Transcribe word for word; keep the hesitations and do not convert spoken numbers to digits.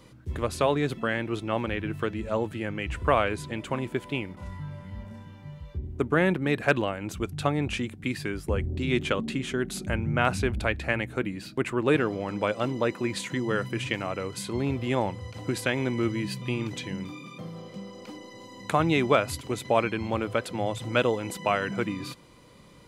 Gvasalia's brand was nominated for the L V M H Prize in twenty fifteen. The brand made headlines with tongue-in-cheek pieces like D H L t-shirts and massive Titanic hoodies, which were later worn by unlikely streetwear aficionado Celine Dion, who sang the movie's theme tune. Kanye West was spotted in one of Vetements' metal-inspired hoodies.